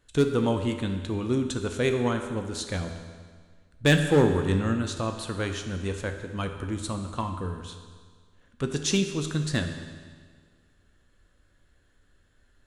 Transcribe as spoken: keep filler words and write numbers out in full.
stood the Mohican to allude to the fatal rifle of the scout, bent forward in earnest observation of the effect it might produce on the conquerors. But the chief was content.